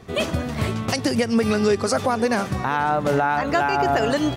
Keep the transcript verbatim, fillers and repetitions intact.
Anh tự nhận mình là người có giác quan thế nào? À là anh có là... cái, cái sự linh